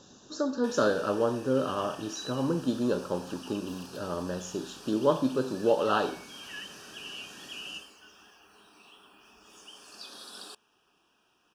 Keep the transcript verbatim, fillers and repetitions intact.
Sometimes I I wonder uh is government giving a conflicting uh message. They want people to walk like